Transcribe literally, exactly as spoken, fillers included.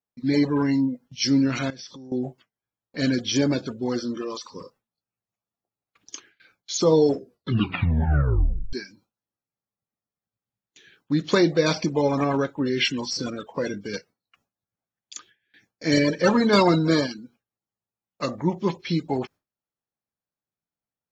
neighboring junior high school, and a gym at the Boys and Girls Club. So we played basketball in our recreational center quite a bit. And every now and then, a group of people